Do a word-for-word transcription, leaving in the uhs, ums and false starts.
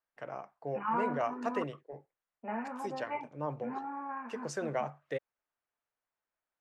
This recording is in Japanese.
から、こう麺が縦あにこうあ、なるくっついほどね。ちゃうみたいな、何本か。ああ、結構そういうのがあって